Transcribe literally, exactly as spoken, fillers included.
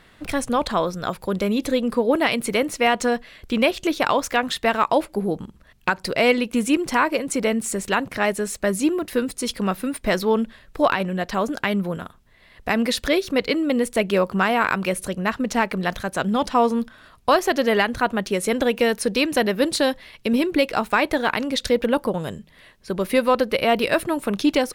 Im Kreis Nordhausen aufgrund der niedrigen Corona-Inzidenzwerte die nächtliche Ausgangssperre aufgehoben. Aktuell liegt die sieben Tage Inzidenz des Landkreises bei siebenundfünfzig Komma fünf Personen pro hunderttausend Einwohner. Beim Gespräch mit Innenminister Georg Mayer am gestrigen Nachmittag im Landratsamt Nordhausen äußerte der Landrat Matthias Jendricke zudem seine Wünsche im Hinblick auf weitere angestrebte Lockerungen. So befürwortete er die Öffnung von Kitas